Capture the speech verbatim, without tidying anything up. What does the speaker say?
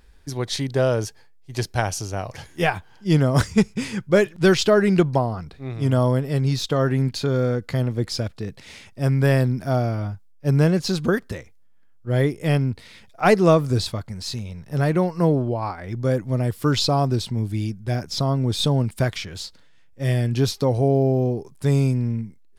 is what she does. He just passes out. Yeah. You know, but they're starting to bond, mm-hmm. you know, and, and he's starting to kind of accept it. And then, uh, and then it's his birthday. Right. And I love this fucking scene, and I don't know why, but when I first saw this movie, that song was so infectious, and just the whole thing